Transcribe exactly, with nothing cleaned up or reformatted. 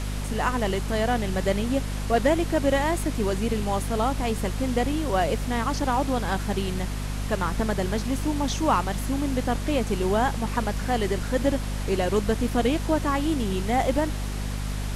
الأعلى للطيران المدني، وذلك برئاسة وزير المواصلات عيسى الكندري واثني عشر عضوا آخرين. كما اعتمد المجلس مشروع مرسوم بترقية اللواء محمد خالد الخضر إلى رتبة فريق وتعيينه نائبا